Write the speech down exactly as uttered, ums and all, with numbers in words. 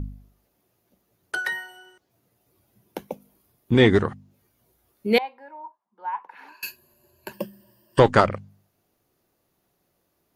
Negro. Negro, black. Tocar.